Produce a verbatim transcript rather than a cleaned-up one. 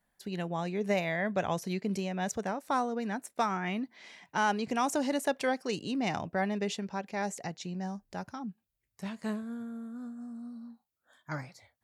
you know, while you're there, but also you can D M us without following. That's fine. Um, you can also hit us up directly. Email brown ambition podcast at gmail dot com. All right.